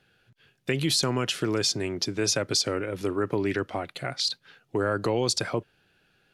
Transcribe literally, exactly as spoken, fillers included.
Thank you so much for listening to this episode of the Ripple Leader podcast, where our goal is to help